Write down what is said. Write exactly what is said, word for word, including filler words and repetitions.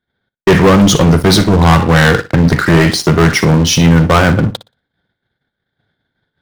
It runs on the physical hardware and creates the virtual machine environment.